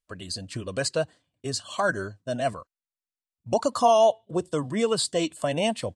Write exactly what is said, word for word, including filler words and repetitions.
properties in Chula Vista is harder than ever. Book a call with the Real Estate Financial